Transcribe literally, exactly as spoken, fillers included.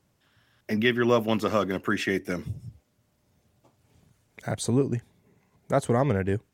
and give your loved ones a hug and appreciate them. Absolutely. That's what I'm going to do.